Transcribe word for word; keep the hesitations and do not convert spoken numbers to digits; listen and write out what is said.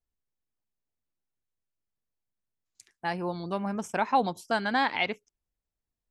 لا هو موضوع مهم الصراحة، ومبسوطة ان انا عرفت